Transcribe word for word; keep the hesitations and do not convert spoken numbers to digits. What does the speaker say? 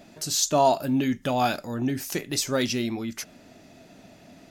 to start a new diet or a new fitness regime, or you've